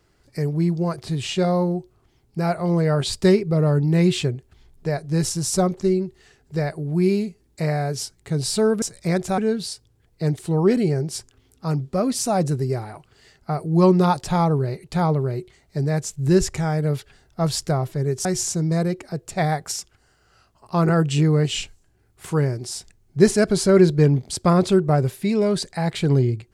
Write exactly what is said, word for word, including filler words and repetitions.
And we want to show not only our state, but our nation that this is something that we as conservatives, anti-conservatives, and Floridians on both sides of the aisle uh, will not tolerate, tolerate. And that's this kind of, of stuff. And it's anti-Semitic attacks on our Jewish friends. This episode has been sponsored by the Philos Action League.